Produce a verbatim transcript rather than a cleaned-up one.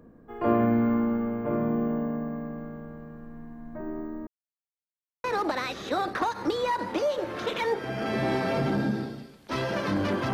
But I sure caught me a big chicken.